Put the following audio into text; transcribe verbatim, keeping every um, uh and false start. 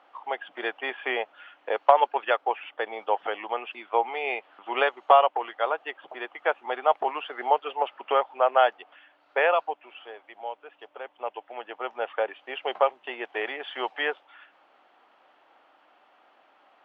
Έχουμε εξυπηρετήσει πάνω από διακόσιους πενήντα ωφελούμενους. Η δομή δουλεύει πάρα πολύ καλά και εξυπηρετεί καθημερινά πολλούς δημότες μας που το έχουν ανάγκη. Πέρα από τους δημότες, και πρέπει να το πούμε και πρέπει να ευχαριστήσουμε, υπάρχουν και οι εταιρείες οι οποίες